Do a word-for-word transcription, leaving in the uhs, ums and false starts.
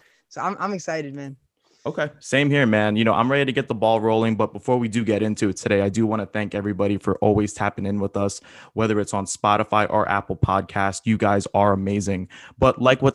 So I'm I'm excited, man. Okay. Same here, man. You know, I'm ready to get the ball rolling. But before we do get into it today, I do want to thank everybody for always tapping in with us, whether it's on Spotify or Apple Podcast. You guys are amazing. But like with